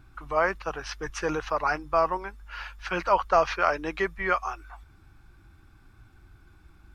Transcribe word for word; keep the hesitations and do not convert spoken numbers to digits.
weitere spezielle Vereinbarungen fällt auch dafür eine Gebühr an.